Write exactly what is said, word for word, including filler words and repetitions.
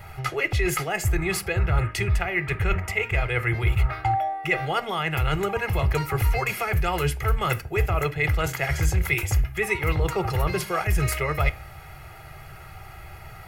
which is less than you spend on Too Tired to Cook takeout every week. Get one line on Unlimited Welcome for forty-five dollars per month with AutoPay plus taxes and fees. Visit your local Columbus Verizon store by